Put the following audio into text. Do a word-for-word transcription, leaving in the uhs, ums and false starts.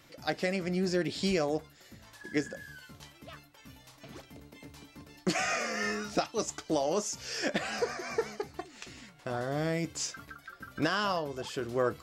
I can't even use her to heal because the that was close. Alright. Now this should work